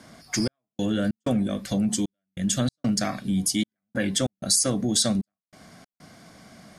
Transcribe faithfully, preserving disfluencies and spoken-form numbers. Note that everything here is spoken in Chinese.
主要国人种有同族的连川圣长以及杨北种的色部圣长。